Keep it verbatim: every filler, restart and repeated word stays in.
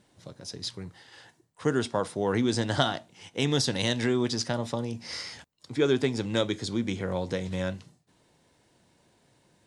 fuck, I say Scream. Critters Part four. He was in uh, Amos and Andrew, which is kind of funny. A few other things of note because we'd be here all day, man.